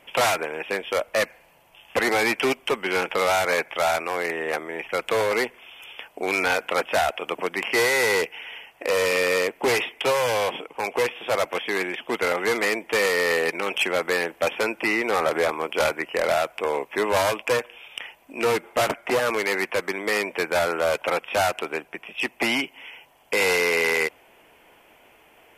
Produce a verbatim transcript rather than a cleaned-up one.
strade, nel senso è prima di tutto bisogna trovare tra noi amministratori un tracciato, dopodiché eh, questo, con questo sarà possibile discutere. Ovviamente non ci va bene il passantino, l'abbiamo già dichiarato più volte. Noi partiamo inevitabilmente dal tracciato del P T C P e